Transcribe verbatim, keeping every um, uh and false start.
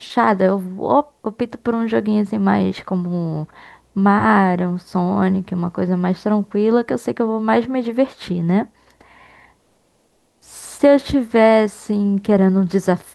Chada, eu vou- opto por um joguinho assim mais como um Mario, um Sonic, uma coisa mais tranquila que eu sei que eu vou mais me divertir, né? Se eu tivesse querendo um desafio